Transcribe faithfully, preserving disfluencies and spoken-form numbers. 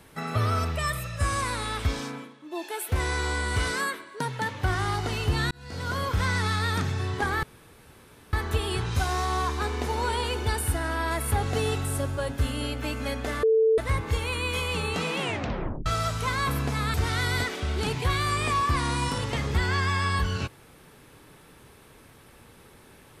Bukas na, bukas na, mapapawi ang luha. Bakit ba ako'y nasasabik sa pag-ibig na darating? Bukas na, ligaya.